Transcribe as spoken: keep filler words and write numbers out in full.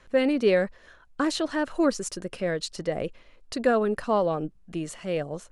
Fanny dear, I shall have horses to the carriage to-day, to go and call on these Hales.